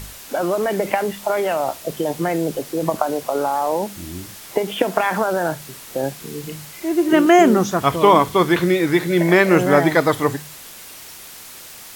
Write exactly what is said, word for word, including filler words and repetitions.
εδώ με δεκάμιση χρόνια εκλεγμένη με τον κύριο Παπα-Νικολάου, mm. τέτοιο πράγμα δεν αφήστε. Έδειχνε μένος αυτό. Αυτό, αυτό δείχνει, δείχνει μένος, δηλαδή καταστροφή.